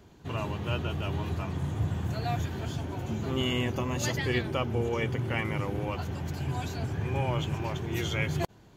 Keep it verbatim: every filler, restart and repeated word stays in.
Право, да-да-да, вон там. Она уже прошла, по-моему. Нет, она сейчас перед тобой, эта камера, вот. А тут можно? Можно, можно, езжай.